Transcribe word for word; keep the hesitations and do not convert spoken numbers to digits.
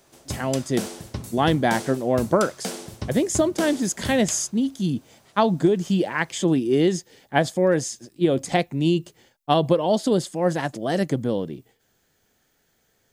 talented linebacker in Oren Burks. I think sometimes it's kind of sneaky how good he actually is as far as, you know, technique, uh, but also as far as athletic ability.